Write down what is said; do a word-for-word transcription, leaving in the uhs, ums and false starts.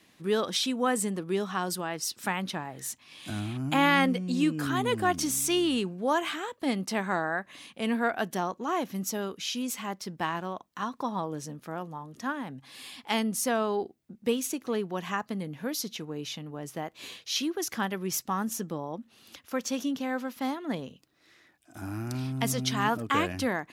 Real, she was in the Real Housewives franchise. Um. And you kind of got to see what happened to her in her adult life. And so she's had to battle alcoholism for a long time. And so basically what happened in her situation was that she was kind of responsible for taking care of her family. Um, as a child okay. actor.